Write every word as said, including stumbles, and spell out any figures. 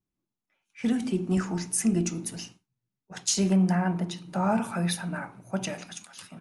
Хэрэв тэднийг үлдсэн гэж үзвэл учрыг нь наандаж доорх хоёр санаа ухаж ойлгож болох юм.